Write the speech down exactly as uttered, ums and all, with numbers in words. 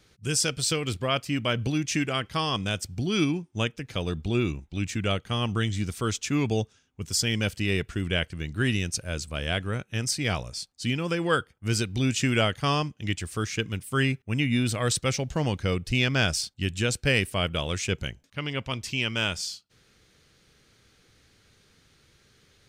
This episode is brought to you by Blue Chew dot com. That's blue like the color blue. Blue Chew dot com brings you the first chewable with the same F D A-approved active ingredients as Viagra and Cialis. So you know they work. Visit Blue Chew dot com and get your first shipment free when you use our special promo code T M S. You just pay five dollars shipping. Coming up on T M S...